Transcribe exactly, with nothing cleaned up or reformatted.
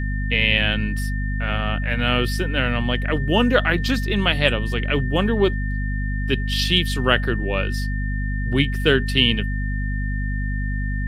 and uh, and I was sitting there, and I'm like, I wonder. I just in my head, I was like, I wonder what the Chiefs' record was, Week thirteen of